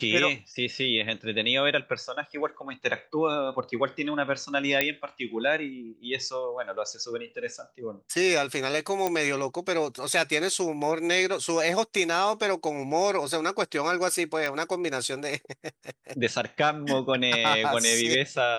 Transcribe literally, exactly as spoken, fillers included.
Pero, Sí, sí, sí, es entretenido ver al personaje igual como interactúa, porque igual tiene una personalidad bien particular y, y eso, bueno, lo hace súper interesante y bueno. sí, al final es como medio loco, pero, o sea, tiene su humor negro, su, es obstinado, pero con humor, o sea, una cuestión algo así, pues, una combinación de... De sarcasmo con, eh, con eh, así viveza